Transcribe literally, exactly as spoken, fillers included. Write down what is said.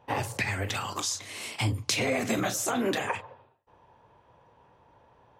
have Paradox and tear them asunder.